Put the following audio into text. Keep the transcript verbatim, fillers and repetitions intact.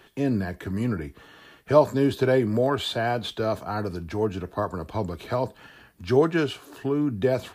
in that community. Health news today, more sad stuff out of the Georgia Department of Public Health. Georgia's flu death